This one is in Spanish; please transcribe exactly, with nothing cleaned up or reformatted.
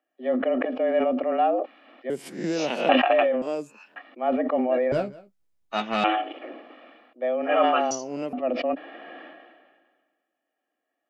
Yo creo que estoy del otro lado. Yo soy de la parte más, más de comodidad. Ajá. De una, una persona.